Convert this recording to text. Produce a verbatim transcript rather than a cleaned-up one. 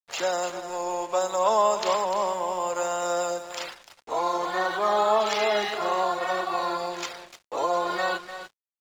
درد و بلا دارد با نوای کارم